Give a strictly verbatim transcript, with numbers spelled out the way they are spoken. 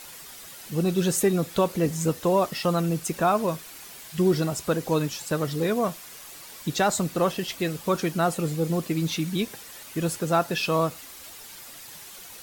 Вони дуже сильно топлять за те, що нам не цікаво, дуже нас переконують, що це важливо, і часом трошечки хочуть нас розвернути в інший бік і розказати, що